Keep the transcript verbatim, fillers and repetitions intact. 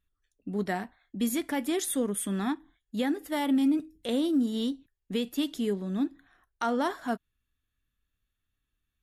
Bu da bizi kader sorusuna yanıt vermenin en iyi ve tek yolunun Allah hakkında